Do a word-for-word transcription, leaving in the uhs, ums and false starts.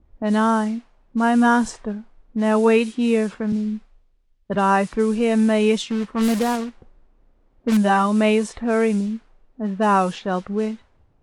And I, my master, now wait here for me, that I through him may issue from the doubt, and thou mayst hurry me, as thou shalt wish.